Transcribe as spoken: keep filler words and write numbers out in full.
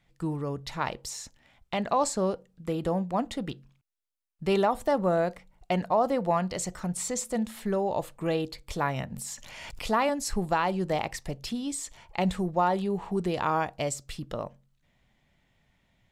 guru types. And also, they don't want to be. They love their work, and all they want is a consistent flow of great clients. Clients who value their expertise and who value who they are as people.